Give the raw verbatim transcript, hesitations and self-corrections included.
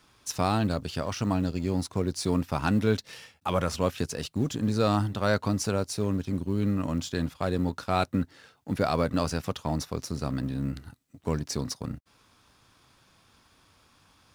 Westfalen, da habe ich ja auch schon mal eine Regierungskoalition verhandelt. Aber das läuft jetzt echt gut in dieser Dreierkonstellation mit den Grünen und den Freidemokraten. Und wir arbeiten auch sehr vertrauensvoll zusammen in den Koalitionsrunden.